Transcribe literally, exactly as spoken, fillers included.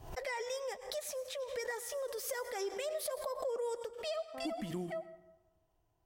A galinha que sentiu um pedacinho do céu cair bem no seu cocuruto. Piu, piu. O peru